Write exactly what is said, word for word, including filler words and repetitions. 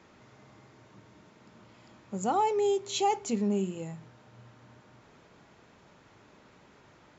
замечательные